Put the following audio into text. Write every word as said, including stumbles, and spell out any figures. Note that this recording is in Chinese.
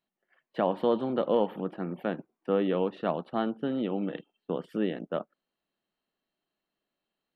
小说中的恶福成分则由小川真由美所饰演的。